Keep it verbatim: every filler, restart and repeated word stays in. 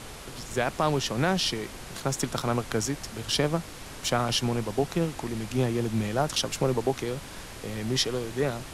זה היה פעם ראשונה שנכנסתי לתחנה מרכזית באר שבע, בשעה שמונה בבוקר, כולי מגיע ילד מאילת, עכשיו שמונה בבוקר, מי שלא יודע,